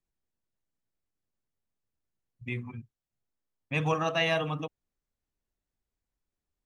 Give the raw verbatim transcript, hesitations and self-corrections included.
बिल्कुल। मैं बोल रहा था यार, मतलब